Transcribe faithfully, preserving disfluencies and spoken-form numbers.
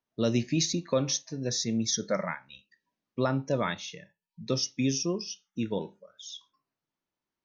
L'edifici consta de semisoterrani, planta baixa, dos pisos i golfes.